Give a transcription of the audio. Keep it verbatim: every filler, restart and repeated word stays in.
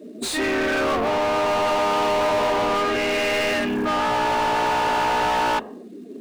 to